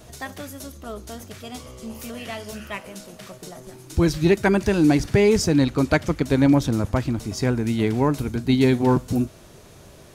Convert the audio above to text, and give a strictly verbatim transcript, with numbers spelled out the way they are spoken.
todos esos productores que quieren incluir algún track en su compilación? Pues directamente en el MySpace, en el contacto que tenemos en la página oficial de D J World, d j world punto com.